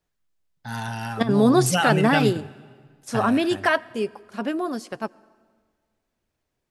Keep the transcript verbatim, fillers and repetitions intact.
ああ、なももう、ザ・のしかアメリカみたいない。そう、アメリはいはい。カっていう食べ物しか多分